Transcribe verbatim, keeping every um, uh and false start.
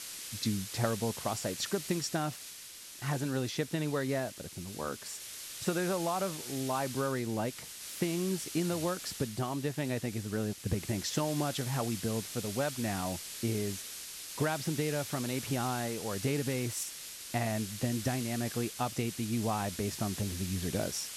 do terrible cross-site scripting stuff. Hasn't really shipped anywhere yet, but it's in the works. So there's a lot of library-like things in the works, but D O M diffing, I think, is really the big thing. So much of how we build for the web now is grab some data from an A P I or a database and then dynamically update the U I based on things the user does.